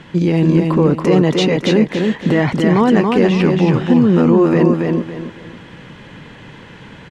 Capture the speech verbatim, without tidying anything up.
يعني تينا تشكل ده احتمالك يجبوهن مروفن